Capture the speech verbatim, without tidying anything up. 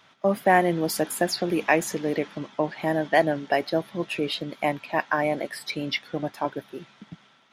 Ophanin was successfully isolated from ohanavenom by gel filtration and cation exchange chromatography.